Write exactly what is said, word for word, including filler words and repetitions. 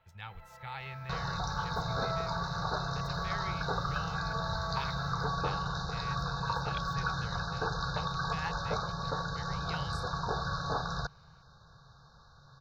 Because now with Sky in there and Pachitsky leaving, it's a very young backcourt now. And that's not to say that they're that, that's a bad thing, but they're very young.